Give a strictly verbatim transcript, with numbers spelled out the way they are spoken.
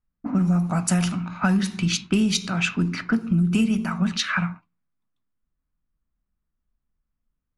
Ургуу гозойлгон хоёр тийш дээш доош хөдлөхөд нүдэрээ дагуулж харав.